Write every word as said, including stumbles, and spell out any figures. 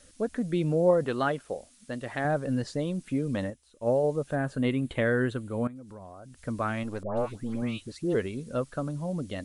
What could be more delightful than to have in the same few minutes all the fascinating terrors of going abroad, combined with all the humane security of coming home again?